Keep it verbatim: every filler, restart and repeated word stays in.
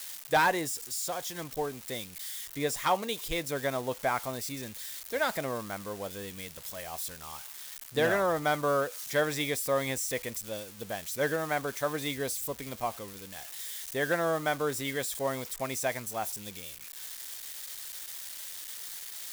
That is such an important thing, because how many kids are going to look back on the season? They're not going to remember whether they made the playoffs or not. They're no. going to remember Trevor Zegras throwing his stick into the, the bench. They're going to remember Trevor Zegras flipping the puck over the net. They're going to remember Zegras scoring with twenty seconds left in the game.